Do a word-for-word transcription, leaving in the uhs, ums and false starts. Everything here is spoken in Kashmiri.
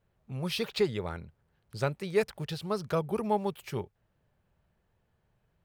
مُشک چھےٚ یوان ، زن تہ یتھ كُٹھِس منز گگُر موٚمُت چھُ ۔